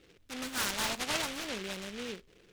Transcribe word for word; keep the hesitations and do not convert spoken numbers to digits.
ในมหาลัยเขาก็ยังให้หนูเรียนนะพี่